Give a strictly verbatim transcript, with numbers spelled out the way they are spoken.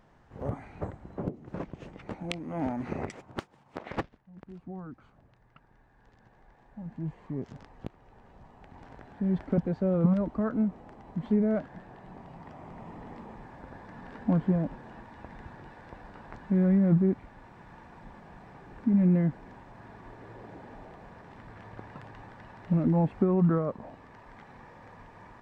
Uh, hold on. Hope this works. What's this shit? You just cut this out of the milk carton. You see that? Watch that. Hell yeah, bitch. Get in there. I'm not gonna spill a drop.